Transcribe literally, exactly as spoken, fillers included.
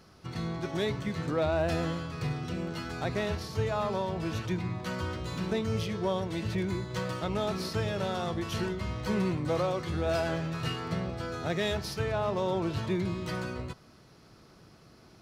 that make you cry. I can't say I'll always do things you want me to. I'm not saying I'll be true, but I'll try. I can't say I'll always do